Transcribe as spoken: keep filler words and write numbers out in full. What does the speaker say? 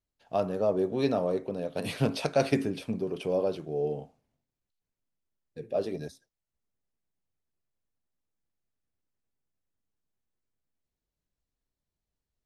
아, 내가 외국에 나와 있구나. 약간 이런 착각이 들 정도로 좋아가지고 네, 빠지게 됐어요.